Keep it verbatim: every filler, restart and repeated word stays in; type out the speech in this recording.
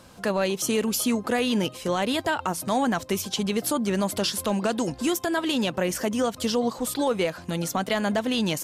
и всей Руси Украины. Филарета основана в тысяча девятьсот девяносто шестом году. Ее становление происходило в тяжелых условиях, но несмотря на давление